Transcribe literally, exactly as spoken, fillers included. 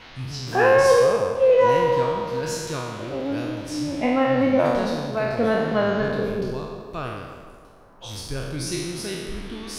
J'espère que ces conseils plutôt